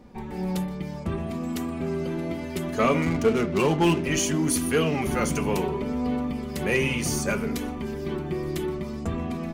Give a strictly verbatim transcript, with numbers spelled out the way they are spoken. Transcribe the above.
Come to the Global Issues Film Festival, May seventh.